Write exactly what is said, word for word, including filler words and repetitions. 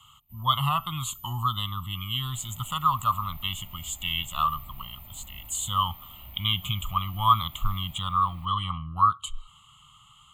What happens over the intervening years is the federal government basically stays out of the way of the states. So in eighteen twenty-one, Attorney General William Wirt